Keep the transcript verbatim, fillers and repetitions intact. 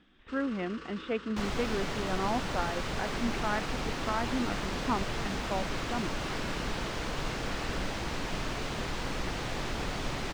through him, and shaking him vigorously on all sides, I contrived to deprive him of his hump and false stomach.